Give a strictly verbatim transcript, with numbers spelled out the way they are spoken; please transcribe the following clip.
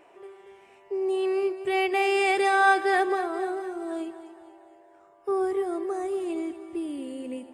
നിൻ പ്രണയരാഗമായി ഒരു മയിൽ പീലി